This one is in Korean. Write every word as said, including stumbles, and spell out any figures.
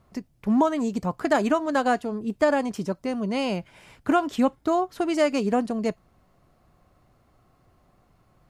돈 버는 이익이 더 크다 이런 문화가 좀 있다라는 지적 때문에 그런 기업도 소비자에게 이런 정도의